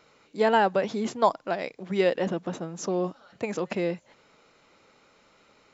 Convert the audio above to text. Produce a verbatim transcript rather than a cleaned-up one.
ya lah but he's not like weird as a person so I think it's okay